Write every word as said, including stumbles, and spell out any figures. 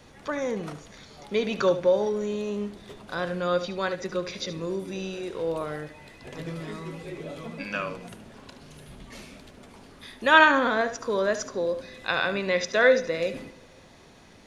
friends. Maybe go bowling. I don't know if you wanted to go catch a movie or I don't know. No. No, no, no, no. That's cool. That's cool. Uh, I mean, there's Thursday.